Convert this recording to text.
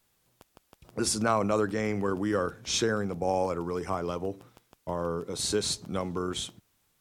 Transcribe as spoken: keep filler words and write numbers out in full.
this is now another game where we are sharing the ball at a really high level. Our assist numbers